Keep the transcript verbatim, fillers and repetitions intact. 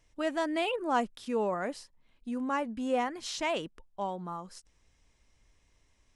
With a name like yours, you might be any shape almost.